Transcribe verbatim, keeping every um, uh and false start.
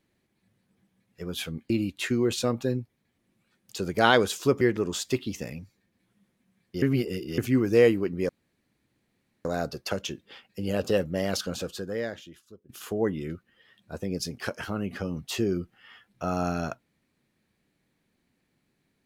It was from eighty-two or something. So the guy was flipping a weird little sticky thing. If you, if you were there, you wouldn't be allowed to touch it, and you have to have masks and stuff. So they actually flip it for you. I think it's in Honeycomb too. Uh,